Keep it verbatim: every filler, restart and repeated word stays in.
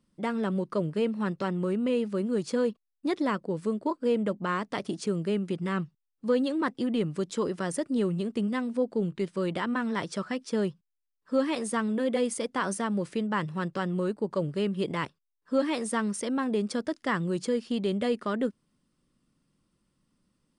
đang là một cổng game hoàn toàn mới mê với người chơi, nhất là của Vương quốc Game độc bá tại thị trường game Việt Nam. Với những mặt ưu điểm vượt trội và rất nhiều những tính năng vô cùng tuyệt vời đã mang lại cho khách chơi. Hứa hẹn rằng nơi đây sẽ tạo ra một phiên bản hoàn toàn mới của cổng game hiện đại. Hứa hẹn rằng sẽ mang đến cho tất cả người chơi khi đến đây có được